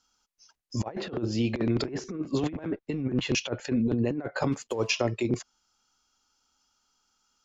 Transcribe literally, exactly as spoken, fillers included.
Weitere Siege in Dresden sowie beim in München stattfindenden Länderkampf Deutschland gegen